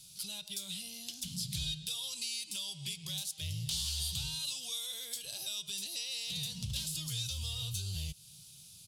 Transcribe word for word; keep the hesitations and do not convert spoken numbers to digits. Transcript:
Clap your hands, good, don't need no big brass band. Smile a word, a helping hand, that's the rhythm of the land.